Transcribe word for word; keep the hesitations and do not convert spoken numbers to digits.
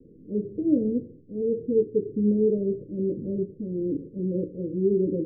I think I would take the tomatoes and the eggplant and the, a little bit of